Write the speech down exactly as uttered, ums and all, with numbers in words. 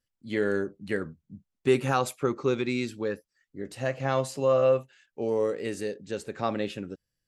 your your big house proclivities with your tech house love, or is it just the combination of the